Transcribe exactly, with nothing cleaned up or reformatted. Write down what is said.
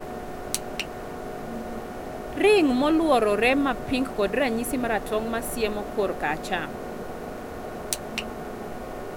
Ring moluorore ma pink kod ranyisi maratong' masiemo korka acham.